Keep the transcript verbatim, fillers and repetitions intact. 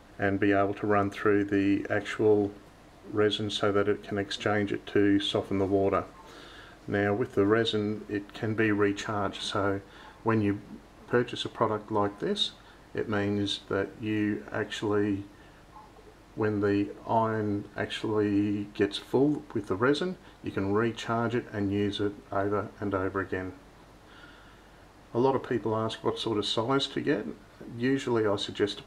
and be able to run through the actual resin so that it can exchange it to soften the water. Now with the resin it can be recharged, so when you purchase a product like this, it means that you actually, when the iron actually gets full with the resin, you can recharge it and use it over and over again. A lot of people ask what sort of size to get. Usually I suggest to